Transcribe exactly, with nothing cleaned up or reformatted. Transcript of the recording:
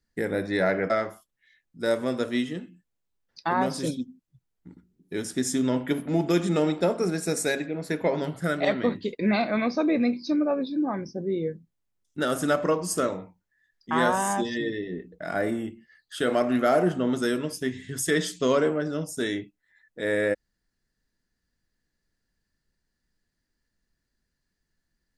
que era de Agatha, da WandaVision. Eu não Ah, sim. assisti. Eu esqueci o nome, porque mudou de nome tantas vezes a série que eu não sei qual nome tá na É minha porque, mente. né? Eu não sabia nem que tinha mudado de nome, sabia? Não, assim, na produção. Ia Ah, sim. ser. Aí chamaram de vários nomes, aí eu não sei. Eu sei a história, mas não sei.